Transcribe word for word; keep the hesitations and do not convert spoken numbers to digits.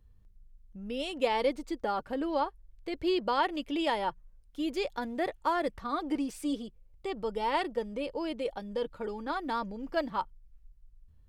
में गैरज च दाखल होआ ते फ्ही बाह्‌र निकली आया की जे अंदर हर थां ग्रीसी ही ते बगैर गंदे होए दे अंदर खड़ोना नामुमकन हा।